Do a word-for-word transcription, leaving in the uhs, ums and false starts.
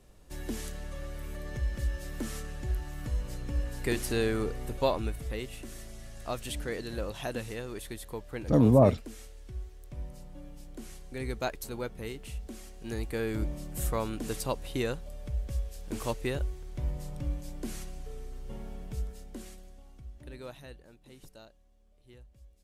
Go to the bottom of the page. I've just created a little header here which is called print a config. I'm going to go back to the web page and then go from the top here and copy it. I'm going to go ahead and paste that here.